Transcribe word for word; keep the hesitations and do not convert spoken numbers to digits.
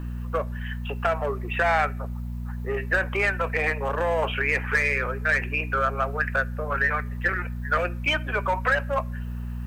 se está movilizando. Eh, yo entiendo que es engorroso y es feo y no es lindo dar la vuelta a todo León. Yo lo entiendo y lo comprendo,